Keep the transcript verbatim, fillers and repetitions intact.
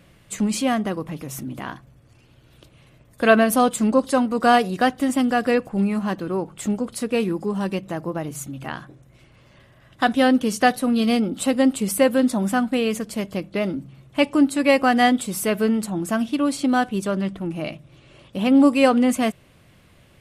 중시해야 한다고 밝혔습니다. 그러면서 중국 정부가 이 같은 생각을 공유하도록 중국 측에 요구하겠다고 말했습니다. 한편 기시다 총리는 최근 지 세븐 정상회의에서 채택된 핵 군축에 관한 지 세븐 정상 히로시마 비전을 통해 핵무기 없는 세